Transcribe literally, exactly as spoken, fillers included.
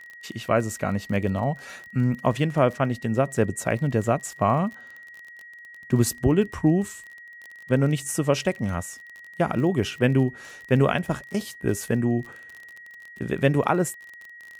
Ich, ich weiß es gar nicht mehr genau. Auf jeden Fall fand ich den Satz sehr bezeichnend. Der Satz war, du bist bulletproof, wenn du nichts zu verstecken hast. Ja, logisch. Wenn du, wenn du einfach echt bist, wenn du, wenn du alles